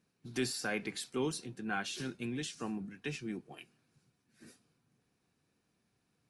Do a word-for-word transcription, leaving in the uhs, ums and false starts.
This site explores international English from a British viewpoint.